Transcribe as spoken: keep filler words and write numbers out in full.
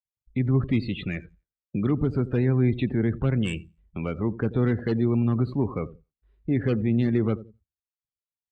и двухтысячных. Группа состояла из четверых парней, вокруг которых ходило много слухов. Их обвиняли в